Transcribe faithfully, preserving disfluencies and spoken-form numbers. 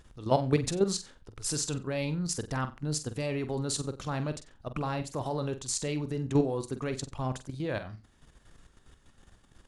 The long winters, the persistent rains, the dampness, the variableness of the climate obliged the Hollander to stay within doors the greater part of the year.